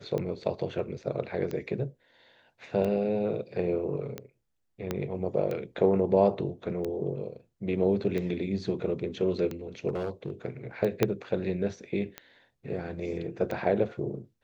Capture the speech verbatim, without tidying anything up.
تسعمية وتسعتاشر مثلا ولا حاجة زي كده. ف آه، يعني هما بقى كونوا بعض وكانوا بيموتوا الإنجليز وكانوا بينشروا زي المنشورات، وكان حاجة كده تخلي الناس إيه يعني تتحالف.